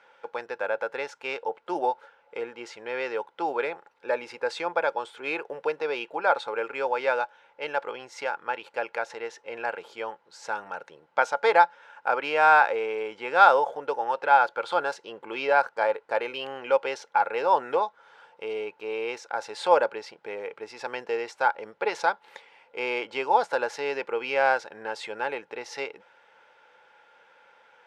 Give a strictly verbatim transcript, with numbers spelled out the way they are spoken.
Puente Tarata tres, que obtuvo el diecinueve de octubre la licitación para construir un puente vehicular sobre el río Huallaga en la provincia Mariscal Cáceres, en la región San Martín. Pasapera habría eh, llegado junto con otras personas, incluida Karelin López Arredondo, eh, que es asesora preci precisamente de esta empresa. Eh, llegó hasta la sede de Provías Nacional el trece